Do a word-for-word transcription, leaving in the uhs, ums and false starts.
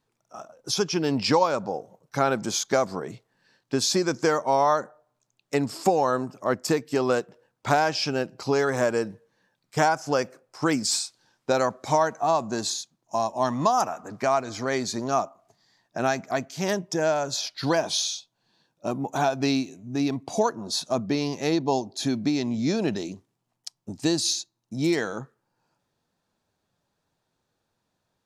uh, such an enjoyable kind of discovery to see that there are informed, articulate, passionate, clear-headed Catholic priests that are part of this uh, armada that God is raising up. And I, I can't uh, stress uh, the, the importance of being able to be in unity this year